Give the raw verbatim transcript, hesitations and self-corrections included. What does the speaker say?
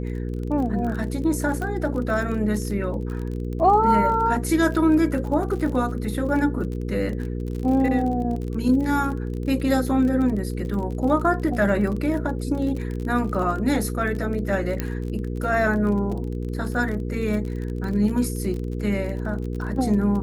うんあの、うん。蜂に刺されたことあるんですよ。おで、ー、蜂が飛んでて怖くて怖くてしょうがなくって、うで、ーん。みんな平気で遊んでるんですけど、怖がってたら余計蜂になんかね、好かれたみたいで、一回あの、刺されて、あの、医務室行って、は蜂うん。の